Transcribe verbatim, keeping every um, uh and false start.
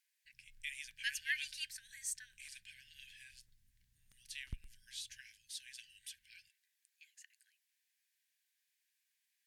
And he's a part That's of where he keeps all his stuff. He's a pilot of his multiverse travel, so he's a homesick pilot. Yeah, exactly.